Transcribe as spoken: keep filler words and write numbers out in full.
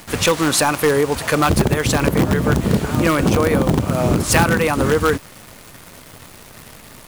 the children of Santa Fe are able to come out to their Santa Fe River, you know, enjoy a uh, Saturday on the river.